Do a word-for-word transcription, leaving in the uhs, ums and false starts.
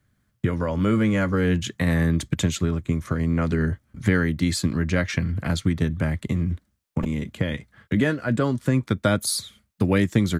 the overall moving average and potentially looking for another very decent rejection as we did back in twenty-eight K. Again, I don't think that that's the way things are